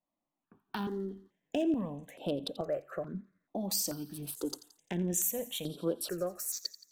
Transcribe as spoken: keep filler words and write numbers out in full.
An emerald head of Ekron also existed and was searching for its lost